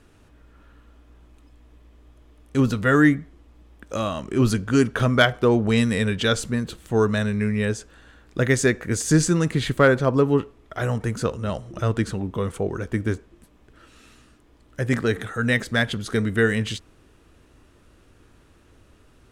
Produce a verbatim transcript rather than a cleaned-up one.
It was a very, um, it was a good comeback though, win and adjustment for Amanda Nunes. Like I said, consistently, can she fight at top level? I don't think so. No, I don't think so going forward. I think that, I think like her next matchup is going to be very interesting.